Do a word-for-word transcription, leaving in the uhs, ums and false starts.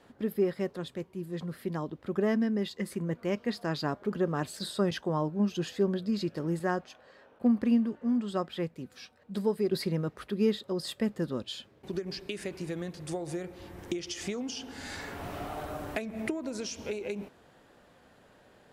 Prevê retrospectivas no final do programa, mas a Cinemateca está já a programar sessões com alguns dos filmes digitalizados, cumprindo um dos objetivos: devolver o cinema português aos espectadores. Podermos efetivamente devolver estes filmes em todas as... Em